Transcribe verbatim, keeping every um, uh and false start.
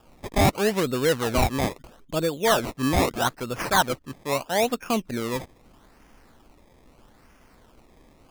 not over the river that night, but it was the night after the Sabbath before all the company was